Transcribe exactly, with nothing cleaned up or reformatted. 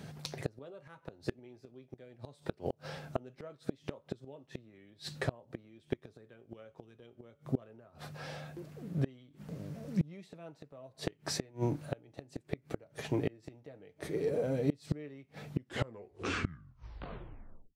Because when that happens, it means that we can go into hospital and the drugs which doctors want to use can't be used because they don't work or they don't work well enough. The use of antibiotics in um, intensive pig production is endemic. Uh, it's really, you cannot